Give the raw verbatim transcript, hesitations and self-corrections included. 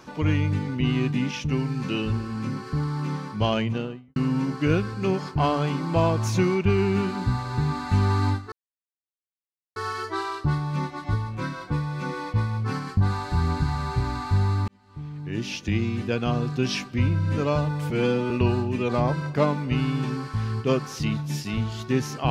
bring mir die Stunden meiner Jugend noch einmal zurück. Es steht ein altes Spinnrad verloren am Kamin, dort sitz ich des